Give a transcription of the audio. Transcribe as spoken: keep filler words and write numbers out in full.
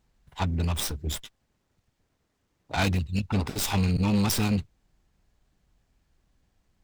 حد نفسك يا اسطى. عادي انت ممكن تصحى من النوم مثلا.